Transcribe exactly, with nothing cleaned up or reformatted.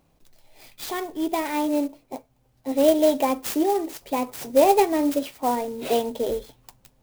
Schon über einen Relegationsplatz würde man sich freuen, denke ich.